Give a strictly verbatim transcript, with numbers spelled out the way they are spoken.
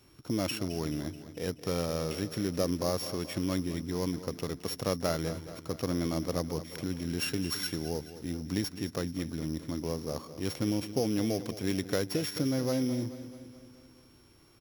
Наши войны. Это жители Донбасса, очень многие регионы, которые пострадали, с которыми надо работать. Люди лишились всего, их близкие погибли у них на глазах. Если мы вспомним опыт Великой Отечественной войны,